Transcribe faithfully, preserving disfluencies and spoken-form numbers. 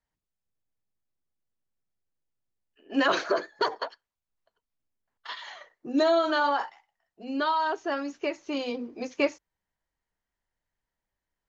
Não, não, não. Nossa, me esqueci. Me esqueci.